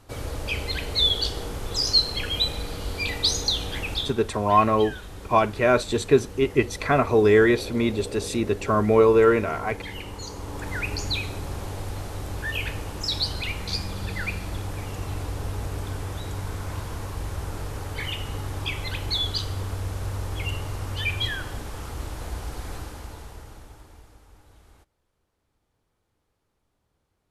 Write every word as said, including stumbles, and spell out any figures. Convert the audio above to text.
To the Toronto podcast, just because it, it's kind of hilarious for me just to see the turmoil there, and I, I